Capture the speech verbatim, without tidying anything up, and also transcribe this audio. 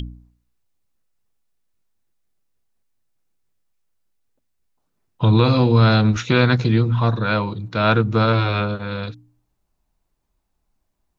والله هو المشكلة هناك اليوم حر أوي، أنت عارف بقى.